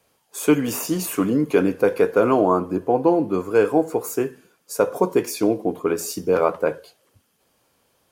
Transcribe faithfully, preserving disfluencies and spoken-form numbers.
Celui-ci souligne qu'un État catalan indépendant devrait renforcer sa protection contre les cyberattaques.